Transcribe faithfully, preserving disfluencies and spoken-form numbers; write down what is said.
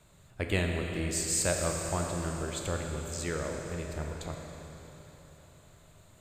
Again, with these set of quantum numbers starting with zero anytime we're talking